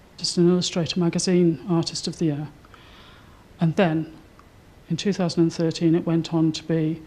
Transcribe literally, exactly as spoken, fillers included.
Just an Illustrator magazine Artist of the Year. And then in two thousand thirteen it went on to be